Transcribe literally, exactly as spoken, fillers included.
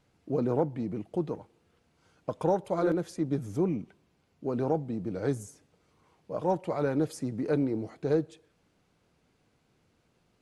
ولربي بالقدرة، أقررت على نفسي بالذل ولربي بالعز، وأقررت على نفسي بأني محتاج